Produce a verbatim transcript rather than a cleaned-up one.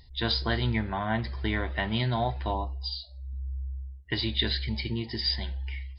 just letting your mind clear of any and all thoughts as you just continue to sink.